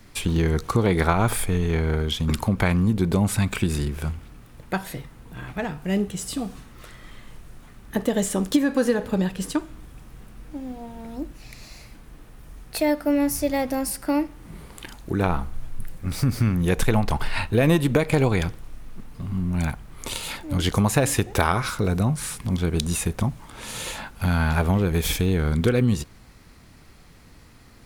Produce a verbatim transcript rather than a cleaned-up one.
Je suis euh, chorégraphe et euh, j'ai une compagnie de danse inclusive. Parfait. Ah, voilà, voilà une question intéressante. Qui veut poser la première question ? Oui. Euh, tu as commencé la danse quand ? Oula, il y a très longtemps. L'année du baccalauréat. Voilà. Donc j'ai commencé assez tard la danse, donc j'avais dix-sept ans. Euh, avant j'avais fait euh, de la musique.